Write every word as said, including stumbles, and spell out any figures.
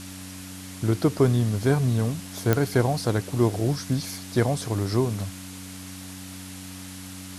Le toponyme Vermillon fait référence à la couleur rouge vif tirant sur le jaune.